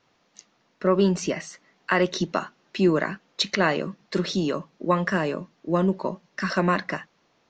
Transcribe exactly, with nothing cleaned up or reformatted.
Provincias: Arequipa, Piura, Chiclayo, Trujillo, Huancayo, Huánuco, Cajamarca.